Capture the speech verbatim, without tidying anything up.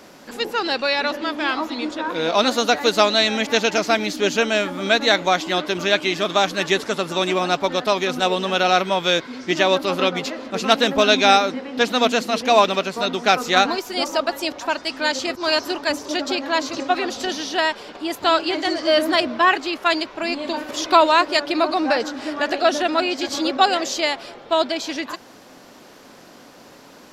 Zachwycone, bo ja rozmawiałam z nimi przed chwilą. One są zachwycone i myślę, że czasami słyszymy w mediach właśnie o tym, że jakieś odważne dziecko zadzwoniło na pogotowie, znało numer alarmowy, wiedziało co zrobić. Właśnie na tym polega też nowoczesna szkoła, nowoczesna edukacja. Mój syn jest obecnie w czwartej klasie, moja córka jest w trzeciej klasie i powiem szczerze, że jest to jeden z najbardziej fajnych projektów w szkołach, jakie mogą być. Dlatego, że moje dzieci nie boją się podejść i żyć.